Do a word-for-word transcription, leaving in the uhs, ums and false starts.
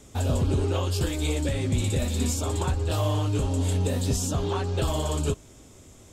I don't do no tricking, baby. That's just something I don't do. That's just something I don't do.